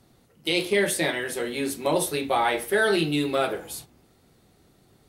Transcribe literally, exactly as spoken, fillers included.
Daycare centers are used mostly by fairly new mothers.